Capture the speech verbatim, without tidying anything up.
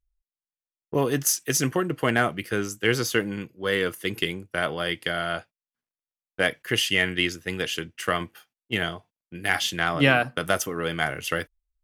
Well, it's it's important to point out because there's a certain way of thinking that like uh that Christianity is the thing that should trump, you know, nationality. Yeah. That that's what really matters, right?